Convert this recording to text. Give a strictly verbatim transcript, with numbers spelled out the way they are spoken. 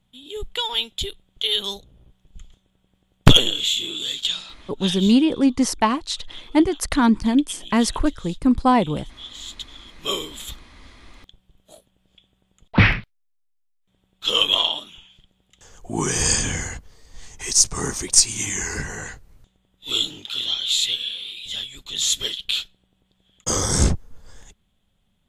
you going to do? It was immediately dispatched, and its contents as quickly complied with. Move. Come on. Where? It's perfect here. When could I say that you can speak? Uh,